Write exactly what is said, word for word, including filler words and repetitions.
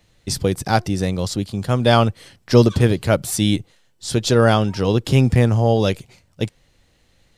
these plates at these angles. So we can come down, drill the pivot cup seat, switch it around, drill the kingpin hole. Like, like